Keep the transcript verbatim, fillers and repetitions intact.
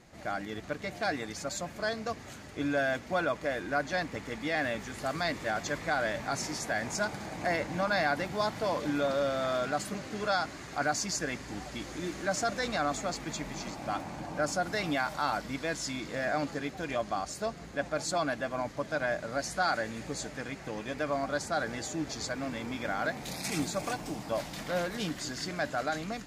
Cagliari, perché Cagliari sta soffrendo il, quello che la gente che viene giustamente a cercare assistenza e non è adeguato il, la struttura ad assistere tutti. La Sardegna ha una sua specificità, la Sardegna ha diversi, eh, è un territorio vasto, le persone devono poter restare in questo territorio, devono restare nel S U C I se non emigrare, quindi soprattutto eh, l'I N P S si mette all'anima in